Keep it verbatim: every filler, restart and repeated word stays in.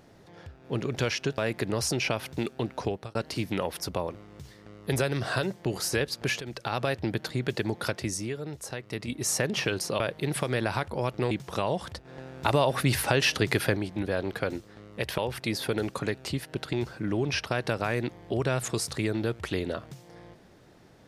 und unterstützt dabei, Genossenschaften und Kooperativen aufzubauen. In seinem Handbuch Selbstbestimmt Arbeiten, Betriebe demokratisieren zeigt er die Essentials, aber informelle Hackordnung, die braucht, aber auch wie Fallstricke vermieden werden können. Etwa auf, die es für einen Kollektivbetrieb, Lohnstreitereien oder frustrierende Pläne.